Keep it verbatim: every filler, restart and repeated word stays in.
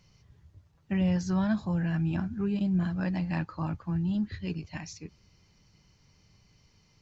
رضوان خرمیان: روی این موارد اگر کار کنیم خیلی تاثیر داره.